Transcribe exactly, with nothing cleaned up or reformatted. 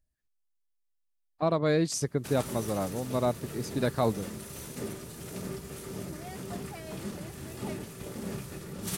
Arabaya hiç sıkıntı yapmazlar abi. Onlar artık eskide kaldı.